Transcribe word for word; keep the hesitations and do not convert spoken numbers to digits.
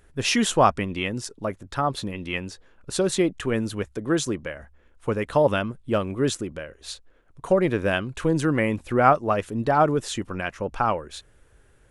The Shuswap Indians, like the Thompson Indians, associate twins with the grizzly bear, for they call them young grizzly bears. According to them, twins remain throughout life endowed with supernatural powers.